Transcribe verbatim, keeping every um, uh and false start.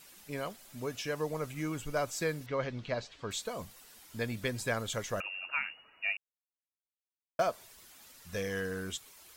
you know, whichever one of you is without sin, go ahead and cast the first stone. And then he bends down and starts writing. Up. There's